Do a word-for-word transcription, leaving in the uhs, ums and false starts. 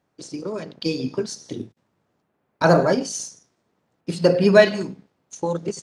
zero and k equals three. Otherwise, if the p-value for this